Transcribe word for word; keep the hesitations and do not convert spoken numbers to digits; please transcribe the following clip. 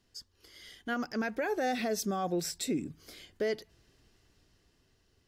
Now, my brother has marbles too, but